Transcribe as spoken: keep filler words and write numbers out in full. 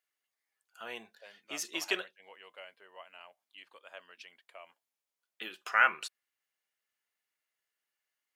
I mean, then he's he's going to what you're going through right now. You've got the hemorrhaging to come. It was prams.